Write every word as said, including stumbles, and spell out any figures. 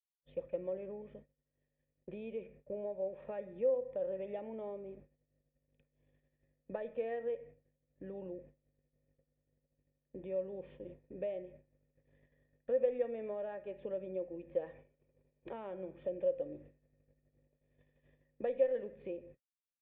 si es que es molerosa. Dire, come vuoi fare io per rivegliare un nome? Vai che è Lulu. Dio luce, bene. Riveglio memoria che sulla vigno cuizza. Ah no, sei entrato a me. Vai che è Luzzi.